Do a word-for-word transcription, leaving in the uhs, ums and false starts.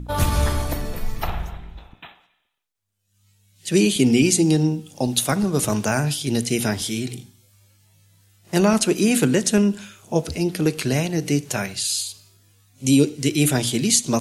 Twee genezingen ontvangen we vandaag in het evangelie. En laten we even letten op enkele kleine details die de evangelist